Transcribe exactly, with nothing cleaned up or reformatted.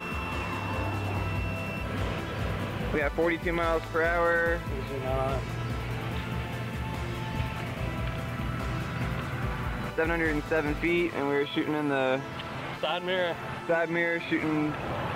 We got forty-two miles per hour. seven hundred seven feet, and we were shooting in the side mirror. Side mirror, shooting